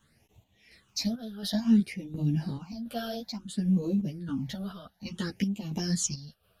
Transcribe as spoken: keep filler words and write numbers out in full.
請問我想去屯門河興街浸信會永隆中學，要搭邊架巴士